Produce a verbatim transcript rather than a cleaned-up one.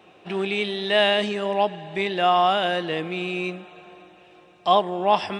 الحمد لله رب العالمين الرحمن